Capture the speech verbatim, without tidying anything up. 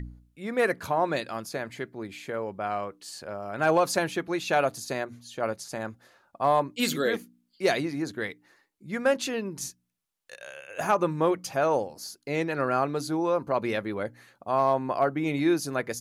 you made a comment on Sam Tripoli's show about, uh, and I love Sam Tripoli. Shout out to Sam. Shout out to Sam. Um, he's great. Yeah, he, he is great. You mentioned uh, how the motels in and around Missoula and probably everywhere um, are being used in like a